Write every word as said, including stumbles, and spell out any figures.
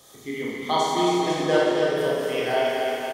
اثيريوم خاص فيه تقدر تدخل فيها